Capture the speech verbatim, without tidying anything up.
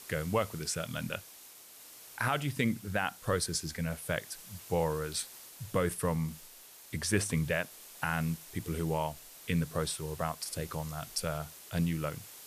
go and work with a certain lender. How do you think that process is going to affect borrowers, both from existing debt and people who are in the process or about to take on that uh, a new loan?